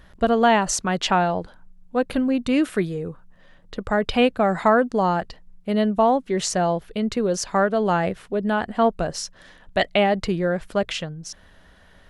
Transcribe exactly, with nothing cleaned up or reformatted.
But alas, my child, what can we do for you? To partake our hard lot and involve yourself into as hard a life would not help us, but add to your afflictions.